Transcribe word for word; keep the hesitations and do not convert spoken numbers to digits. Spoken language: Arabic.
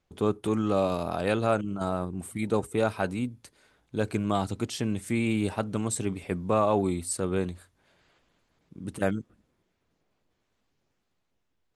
وتقعد تقول لعيالها انها مفيدة وفيها حديد، لكن ما اعتقدش ان في حد مصري بيحبها قوي السبانخ. بتعمل.